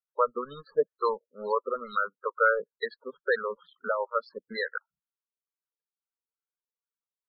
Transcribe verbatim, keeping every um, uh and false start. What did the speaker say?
Cuando un insecto u otro animal toca estos pelos, la hoja se pliega.